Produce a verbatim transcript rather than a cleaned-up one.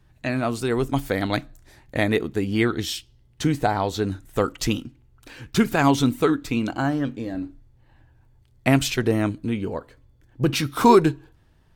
And I was there with my family, and it, the year is two thousand thirteen. two thousand thirteen, I am in Amsterdam, New York. But you could